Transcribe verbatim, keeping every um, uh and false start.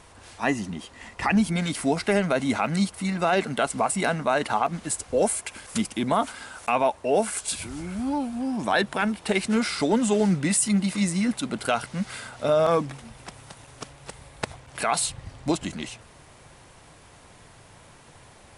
weiß ich nicht. Kann ich mir nicht vorstellen, weil die haben nicht viel Wald und das, was sie an Wald haben, ist oft, nicht immer, aber oft äh, waldbrandtechnisch schon so ein bisschen diffizil zu betrachten. Äh, krass, wusste ich nicht.